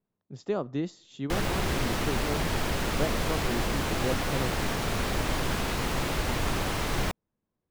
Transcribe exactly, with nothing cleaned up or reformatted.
Instead of this, she went on in the statement to beg not to receive the death penalty.